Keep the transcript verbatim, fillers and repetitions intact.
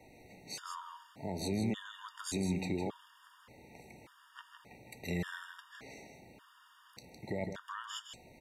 I'll zoom in with the zoom tool and grab